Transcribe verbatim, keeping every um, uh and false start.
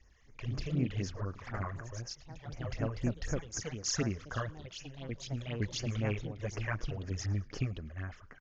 continued his work northwest until he took the city of Carthage, which he made the capital of his new kingdom in Africa.